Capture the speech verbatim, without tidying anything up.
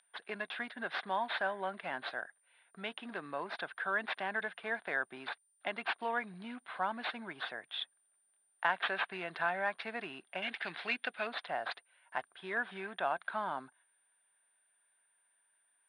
in the treatment of small cell lung cancer, making the most of current standard of care therapies and exploring new promising research. Access the entire activity and complete the post-test at peerview dot com.